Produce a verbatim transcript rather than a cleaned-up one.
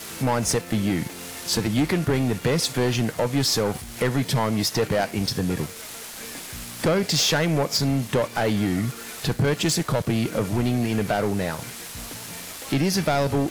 mindset for you, so that you can bring the best version of yourself every time you step out into the middle. Go to shane watson dot a u to purchase a copy of Winning in a Battle now. It is available